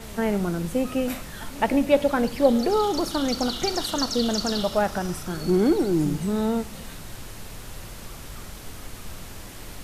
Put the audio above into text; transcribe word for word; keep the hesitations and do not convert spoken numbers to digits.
Naye ni mwanamuziki. Lakini pia toka nikiwa mdogo sana nilikuwa napenda sana kuimba, nilikuwa naimba kwa kanisani. Mm. Mhm.